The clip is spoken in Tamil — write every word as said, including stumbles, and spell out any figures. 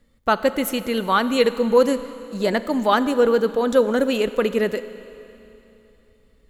பக்கத்து சீட்டில் வாந்தி எடுக்கும்போது எனக்கும் வாந்தி வருவது போன்ற உணர்வு ஏற்படுகிறது.